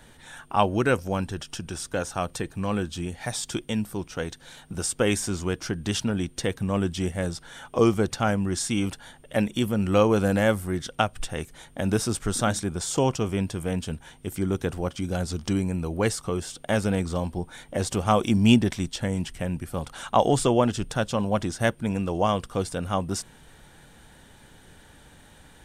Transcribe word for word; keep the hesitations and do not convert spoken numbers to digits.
I would have wanted to discuss how technology has to infiltrate the spaces where traditionally technology has over time received an even lower than average uptake. And this is precisely the sort of intervention, if you look at what you guys are doing in the West Coast as an example, as to how immediately change can be felt. I also wanted to touch on what is happening in the Wild Coast and how this